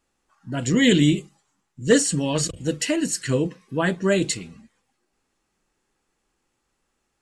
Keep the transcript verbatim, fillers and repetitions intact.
But really, this was the telescope vibrating.